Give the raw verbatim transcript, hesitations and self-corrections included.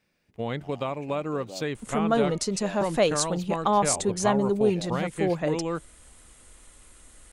point without a letter of safe conduct. For a moment into her face when he asked to examine the wound in her forehead.